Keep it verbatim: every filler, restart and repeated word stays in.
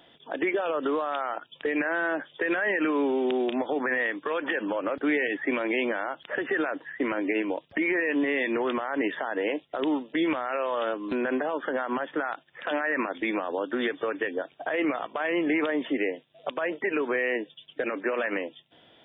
အဓိကတော့သူကတင်နန်းတင်နန်းရလို့မဟုတ်ဘဲနဲ့ project ပေါ့နော်သူရဲ့စီမံကိန်းကဆယ်ရှစ်လစီမံကိန်းပေါ့ပြီးခဲ့တဲ့နှစ်နိုဝင်ဘာကနေစတယ်အခုပြီးမှာတော့၂၀၁၅မတ်လ၁၅ရက်မှာပြီးမှာပေါ့သူရဲ့ project ကအဲ့မှာအပိုင်း၄ပိုင်းရှိတယ်အပိုင်းတစ်လို့ပဲကျွန်တော်ပြောလိုက်မယ်